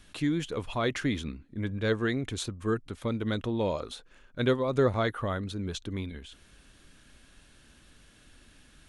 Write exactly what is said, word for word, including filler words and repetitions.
accused of high treason in endeavoring to subvert the fundamental laws, and of other high crimes and misdemeanors.